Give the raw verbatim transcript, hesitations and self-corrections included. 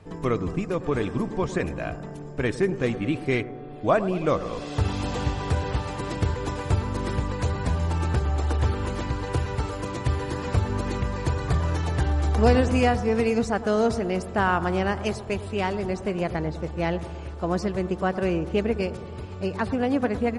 Producido por el Grupo Senda. Presenta y dirige Juani Loro. Buenos días, bienvenidos a todos en esta mañana especial, en este día tan especial como es el veinticuatro de diciembre, que eh, hace un año parecía que